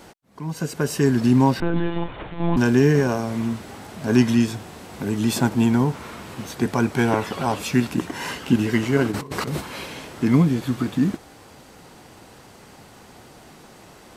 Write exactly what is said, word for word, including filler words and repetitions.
Comment ça se passait le dimanche? On allait à, à l'église, à l'église Saint-Nino. C'était pas le père Archul qui, qui dirigeait à l'époque. Et nous, on était tout petits.